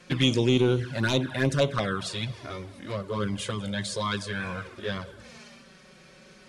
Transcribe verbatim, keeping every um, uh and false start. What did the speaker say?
to be the leader in anti-piracy. Um, you want to go ahead and show the next slides here? Or, yeah.